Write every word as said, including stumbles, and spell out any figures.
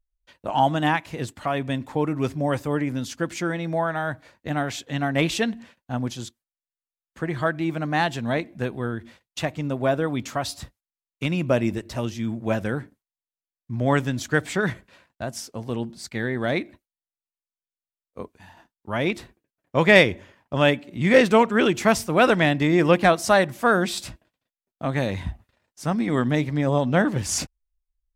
The almanac has probably been quoted with more authority than Scripture anymore in our in our in our nation, um, which is pretty hard to even imagine, right? That we're checking the weather. We trust anybody that tells you weather more than Scripture. That's a little scary, right? Oh, right? Okay. I'm like, you guys don't really trust the weatherman, do you? Look outside first. Okay. Some of you are making me a little nervous.